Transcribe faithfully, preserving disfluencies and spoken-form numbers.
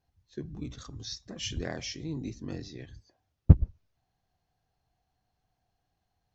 Tewwi-d xmesṭac deg ɛecrin deg tmaziɣt.